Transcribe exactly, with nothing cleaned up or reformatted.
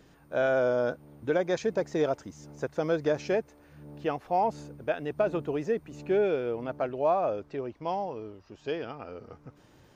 euh, de la gâchette accélératrice. Cette fameuse gâchette qui en France ben, n'est pas autorisée puisque euh, on n'a pas le droit, euh, théoriquement, euh, je sais, hein, euh,